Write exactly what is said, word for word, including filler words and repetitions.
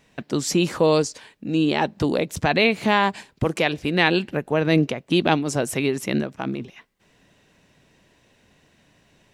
a tus hijos ni a tu expareja, porque al final recuerden que aquí vamos a seguir siendo familia.